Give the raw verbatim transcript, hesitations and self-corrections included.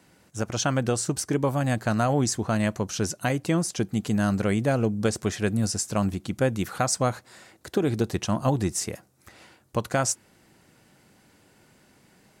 Zapraszamy do subskrybowania kanału i słuchania poprzez iTunes, czytniki na Androida lub bezpośrednio ze stron Wikipedii w hasłach, których dotyczą audycje. Podcast